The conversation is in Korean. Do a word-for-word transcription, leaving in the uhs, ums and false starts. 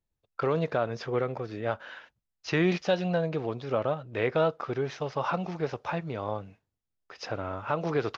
그러니까 아는 척을 한 거지. 야, 제일 짜증나는 게 뭔 줄 알아? 내가 글을 써서 한국에서 팔면, 그렇잖아. 한국에서